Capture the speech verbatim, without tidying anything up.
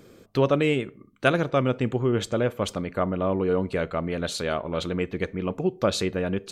Tuota niin, tällä kertaa me puhui yhdestä leffasta, mikä on meillä ollut jo jonkin aikaa mielessä, ja ollaan sille miettinyt, että milloin puhuttaisiin siitä, ja nyt